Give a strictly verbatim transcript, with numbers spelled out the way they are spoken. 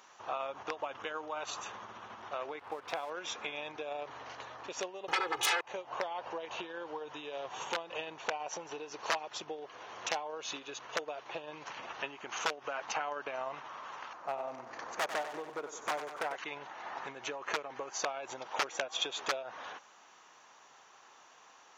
uh, built by Bear West uh, Wakeboard Towers, and uh, just a little bit of a jet coat crack right here where the uh, front end fastens. It is a collapsible tower, so you just pull that pin and you can fold that tower down. Um, it's got that little bit of spiral cracking in the gel coat on both sides, and of course that's just uh,